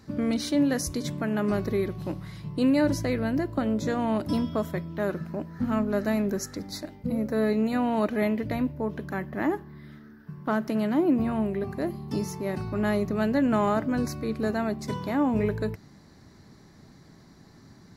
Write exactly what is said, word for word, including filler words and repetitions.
மிஷினில் ஸ்டிச் பண்ண மாதிரி இருக்கும். இன்னொரு சைடு வந்து கொஞ்சம் இம்பர்ஃபெக்டாக இருக்கும். அவ்வளோதான் இந்த ஸ்டிச்சு. இது இன்னும் ஒரு ரெண்டு டைம் போட்டு காட்டுறேன். பார்த்தீங்கன்னா இன்னும் உங்களுக்கு ஈஸியாக இருக்கும். நான் இது வந்து நார்மல் ஸ்பீடில் தான் வச்சுருக்கேன். உங்களுக்கு